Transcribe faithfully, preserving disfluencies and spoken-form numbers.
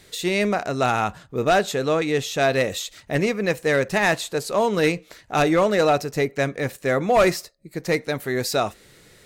Shim la b'vad shelo yesharesh. And even if they're attached, that's only uh, you're only allowed to take them if they're moist. You could take them for yourself.